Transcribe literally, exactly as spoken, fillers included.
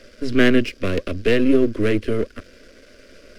is managed by Abellio Greater